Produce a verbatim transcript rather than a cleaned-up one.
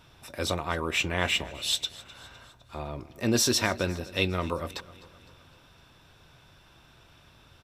as an Irish nationalist. Um, and this has happened a number of times.